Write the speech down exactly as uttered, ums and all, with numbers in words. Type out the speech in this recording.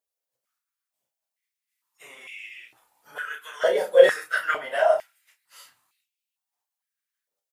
Eh, ¿Me recordarías cuáles están nominadas?